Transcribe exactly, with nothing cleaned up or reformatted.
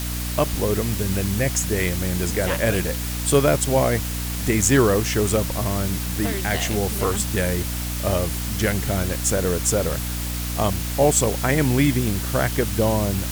upload them, then the next day Amanda's got to exactly. edit it. So that's why day zero shows up on the Thursday, actual first yeah. day of Gen Con, et cetera, et cetera. Um, also, I am leaving Crack of Dawn